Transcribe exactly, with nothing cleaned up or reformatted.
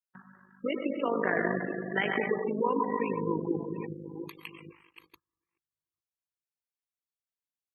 wey fit turn garri like you go fit warm free go go.